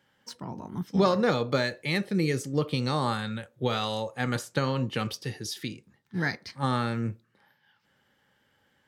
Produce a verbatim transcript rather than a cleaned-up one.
sprawled on the floor. Well, no, but Anthony is looking on while Emma Stone jumps to his feet. Right. Um.